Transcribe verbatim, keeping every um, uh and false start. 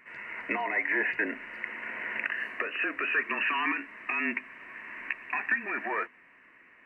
Non-existent. But super signal, Simon, and I think we've worked.